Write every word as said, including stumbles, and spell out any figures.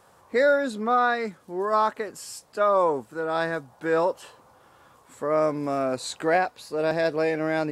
Here's my rocket stove that I have built from uh, scraps that I had laying around.